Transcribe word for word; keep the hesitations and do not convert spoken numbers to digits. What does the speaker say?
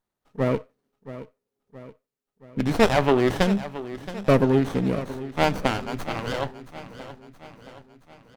Right, right, right, right. Did you say evolution? Evolution? Evolution, yes. That's not, that's not real.